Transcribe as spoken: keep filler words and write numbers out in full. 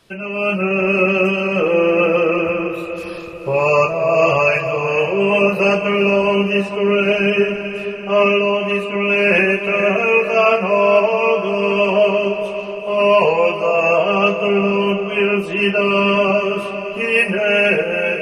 But I know that the Lord is great, the Lord is greater than all gods. All that the Lord wills, He does. He never